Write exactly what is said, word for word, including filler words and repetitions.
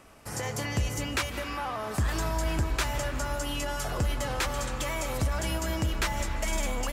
Said the least and did the most. I know we know better, but we up with the whole gang. Shorty with me back then.